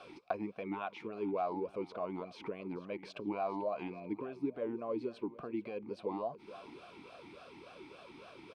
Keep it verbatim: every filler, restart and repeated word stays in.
I think they match really well with what's going on screen. They're mixed well, and the grizzly bear noises were pretty good as well.